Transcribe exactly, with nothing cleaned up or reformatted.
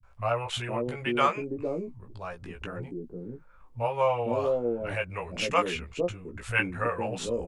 I will see what can be done, replied the attorney, although uh, I had no instructions to defend her also.